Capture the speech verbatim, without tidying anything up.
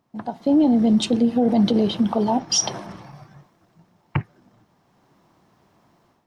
Puffing, and eventually her ventilation collapsed.